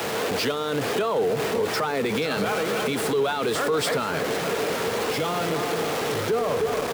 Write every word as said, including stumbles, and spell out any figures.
John Doe will try it again. He flew out his first time. John Doe.